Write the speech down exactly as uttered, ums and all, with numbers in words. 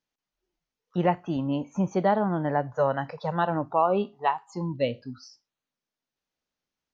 I Latini si insediarono nella zona che chiamarono poi Latium Vetus.